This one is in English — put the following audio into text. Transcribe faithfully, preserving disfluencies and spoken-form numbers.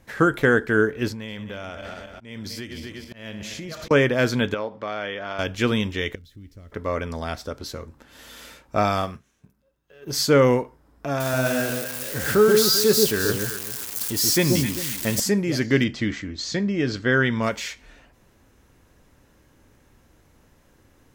her character is named uh, named Ziggy, and she's played as an adult by uh, Gillian Jacobs, who we talked about in the last episode. Um, so uh, her sister is Cindy, and Cindy's a goody two shoes. Cindy is very much